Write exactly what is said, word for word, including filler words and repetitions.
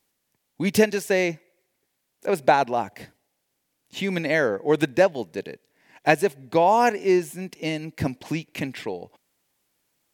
We tend to say, that was bad luck, human error, or the devil did it, as if God isn't in complete control.